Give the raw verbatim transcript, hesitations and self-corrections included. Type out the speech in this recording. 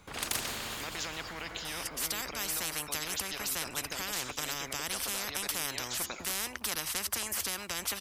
Ma bisogna pure che io start by saving thirty-three percent with Prime on all body care and candles. Then get a fifteen stem bunch of